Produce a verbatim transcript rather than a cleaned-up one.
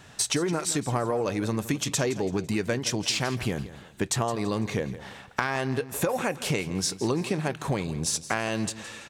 During that Super High Roller, he was on the feature table with the eventual champion, Vitaly Lunkin. And Phil had kings, Lunkin had queens, and